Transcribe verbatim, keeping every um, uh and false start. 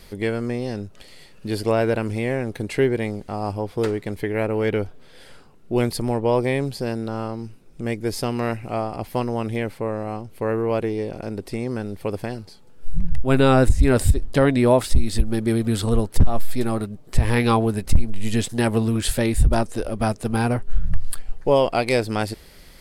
for giving me, and just glad that I'm here and contributing. Uh, hopefully we can figure out a way to win some more ball games and um, make this summer uh, a fun one here for uh, for everybody and the team and for the fans. When uh, you know th- during the off season, maybe maybe it was a little tough, you know, to to hang on with the team. Did you just never lose faith about the about the matter? Well, I guess my